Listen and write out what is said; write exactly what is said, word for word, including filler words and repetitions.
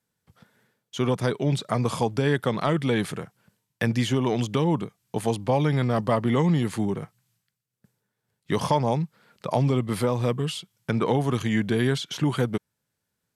zodat hij ons aan de Galdeeën kan uitleveren, en die zullen ons doden of als ballingen naar Babylonië voeren. Jochanan, de andere bevelhebbers en de overige Judeërs sloegen het